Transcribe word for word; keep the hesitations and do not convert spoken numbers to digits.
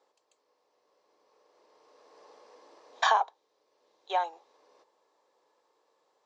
Hub, Young.